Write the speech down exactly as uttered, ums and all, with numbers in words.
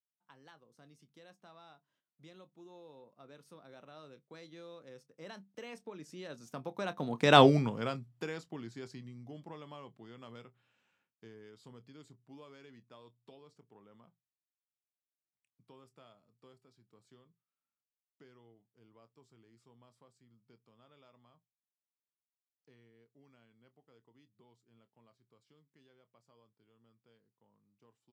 al lado, o sea, ni siquiera estaba... Bien lo pudo haber agarrado del cuello. Este, eran tres policías, tampoco era como que era uno, eran tres policías y ningún problema lo pudieron haber eh, sometido y se pudo haber evitado todo este problema, toda esta, toda esta situación, pero el vato se le hizo más fácil detonar el arma, eh, una, en época de COVID, dos, en la, con la situación que ya había pasado anteriormente con George